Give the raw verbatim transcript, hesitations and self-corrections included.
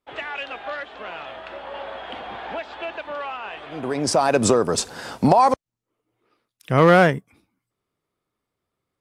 Out in the first round. Withstood the barrage. Ringside observers. Marvel. All right.